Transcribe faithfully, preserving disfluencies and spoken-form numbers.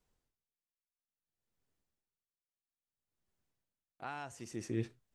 Ah, sí, sí, sí.